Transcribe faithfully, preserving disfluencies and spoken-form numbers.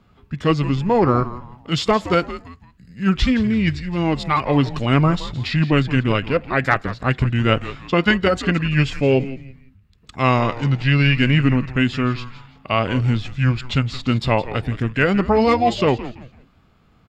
because of his motor, is stuff that your team needs, even though it's not always glamorous, and Shiba is going to be like, yep, I got this, I can do that. So I think that's going to be useful uh, in the G League, and even with the Pacers, uh, in his few stints out, I think he'll get in the pro level, so